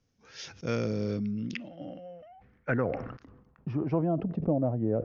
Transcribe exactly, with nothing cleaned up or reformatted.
Hem, alors, je je reviens un tout petit peu en arrière.